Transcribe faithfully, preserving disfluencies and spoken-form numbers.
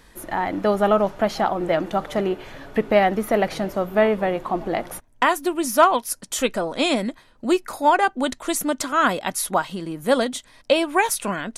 And there was a lot of pressure on them to actually prepare, and these elections were very, very complex. As the results trickle in, we caught up with Chris Mutai at Swahili Village, a restaurant